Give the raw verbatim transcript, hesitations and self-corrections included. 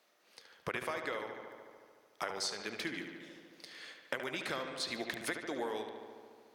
But if I go, I will send him to you. And when he comes, he will convict the world